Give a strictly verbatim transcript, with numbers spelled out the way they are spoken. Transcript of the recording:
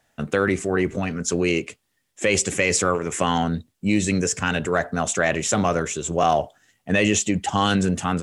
and thirty, forty appointments a week, face-to-face or over the phone, using this kind of direct mail strategy, some others as well. And they just do tons and tons